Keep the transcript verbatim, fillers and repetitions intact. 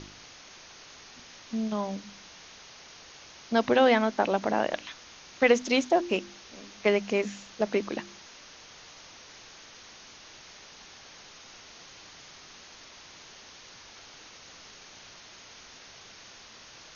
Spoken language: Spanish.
No, no, pero voy a anotarla para verla. ¿Pero es triste o qué? ¿Qué ¿De qué es la película?